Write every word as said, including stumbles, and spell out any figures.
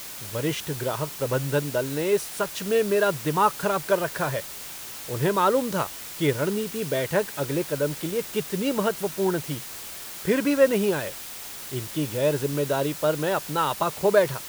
वरिष्ठ ग्राहक प्रबंधन दल ने सच में मेरा दिमाग खराब कर रखा है। उन्हें मालूम था कि रणनीति बैठक अगले कदम के लिए कितनी महत्वपूर्ण थी, फिर भी वे नहीं आए। इनकी गैर जिम्मेदारी पर मैं अपना आपा खो बैठा।